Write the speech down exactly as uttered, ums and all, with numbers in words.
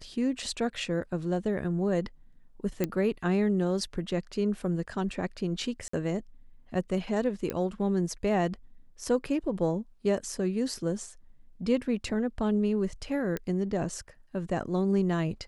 huge structure of leather and wood, with the great iron nose projecting from the contracting cheeks of it, at the head of the old woman's bed, so capable, yet so useless, did return upon me with terror in the dusk of that lonely night.